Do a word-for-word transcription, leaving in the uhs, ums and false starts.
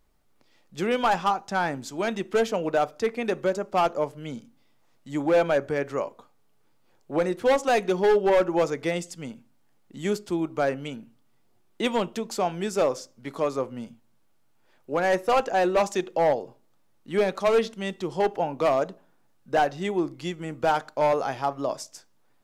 During my hard times, when depression would have taken the better part of me, you were my bedrock. When it was like the whole world was against me, you stood by me, even took some measures because of me. When I thought I lost it all, you encouraged me to hope on God that He will give me back all I have lost.